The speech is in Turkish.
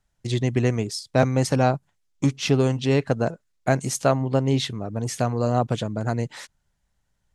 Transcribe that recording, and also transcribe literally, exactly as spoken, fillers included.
geleceğini bilemeyiz. Ben mesela üç yıl önceye kadar ben İstanbul'da ne işim var? Ben İstanbul'da ne yapacağım? Ben hani